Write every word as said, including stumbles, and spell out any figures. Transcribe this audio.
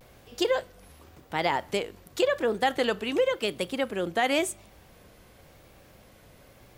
Quiero... Pará, te, quiero preguntarte, lo primero que te quiero preguntar es...